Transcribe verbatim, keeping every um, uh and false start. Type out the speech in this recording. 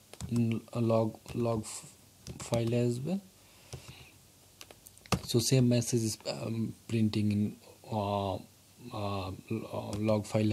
in a log log file as well. So same message is um, printing in uh, uh, log file